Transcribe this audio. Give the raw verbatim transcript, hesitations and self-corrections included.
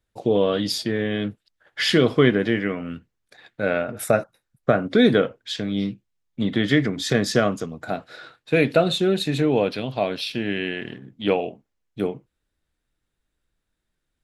或一些社会的这种呃反反对的声音，你对这种现象怎么看？所以当时其实我正好是有有